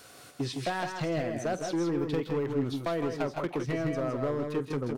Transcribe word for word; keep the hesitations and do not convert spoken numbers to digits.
His fast hands. That's really the takeaway from his fight, is how quick his hands are relative to the